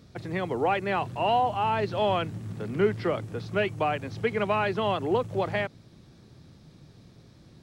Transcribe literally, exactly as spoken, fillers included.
Watching him, but right now, all eyes on the new truck, the Snakebite. And speaking of eyes on, look what happened.